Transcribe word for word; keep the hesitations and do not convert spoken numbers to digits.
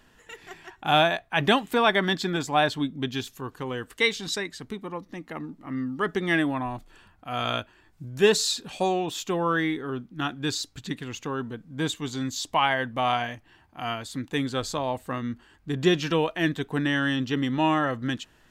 Uh, I don't feel like I mentioned this last week, but just for clarification's sake, so people don't think I'm I'm ripping anyone off. Uh, this whole story, or not this particular story, but this was inspired by uh, some things I saw from the digital antiquarian Jimmy Marr. I've mentioned